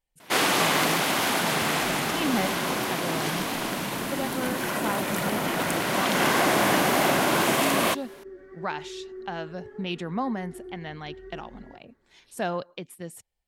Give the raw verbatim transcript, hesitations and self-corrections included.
Ingat, kata Lana, whatever huge rush of major moments, and then like it all went away. So it's this